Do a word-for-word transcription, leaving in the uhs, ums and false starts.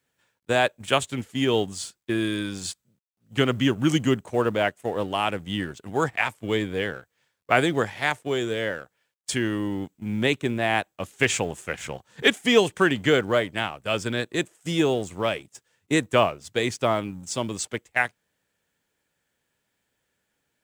that Justin Fields is going to be a really good quarterback for a lot of years. And we're halfway there. But I think we're halfway there to making that official official. It feels pretty good right now, doesn't it? It feels right. It does, based on some of the spectacular